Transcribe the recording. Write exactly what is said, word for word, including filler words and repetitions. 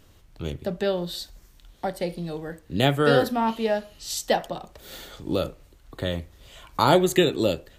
Maybe. The Bills are taking over. Never. Bills Mafia, step up. Look, okay. I was going to... Look,